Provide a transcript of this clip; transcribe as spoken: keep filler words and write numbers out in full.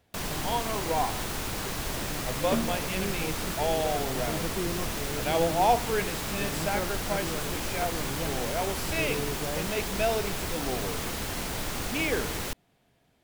on a rock above my enemies all around. And I will offer in his tent sacrifices with shouts of joy. I will sing and make melody to the Lord. Hear,